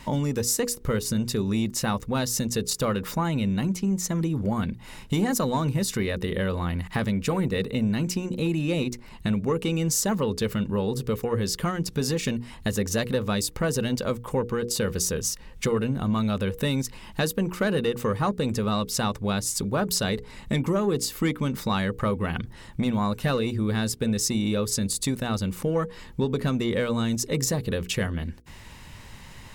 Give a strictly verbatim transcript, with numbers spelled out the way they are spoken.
only the sixth person to lead Southwest since it started flying in nineteen seventy-one. He has a long history at the airline, having joined it in nineteen eighty-eight and working in several different roles before his current position as Executive Vice President of Corporate Services. Jordan, among other things, has been credited for helping develop Southwest's website and grow its frequent flyer program. Meanwhile, Kelly, who has been the C E O since two thousand four, will become the airline's executive chairman.